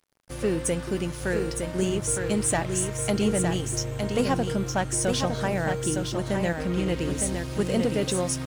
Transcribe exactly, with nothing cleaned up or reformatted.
foods including fruit, leaves, insects, and even meat. They have a complex social hierarchy within their communities, with individuals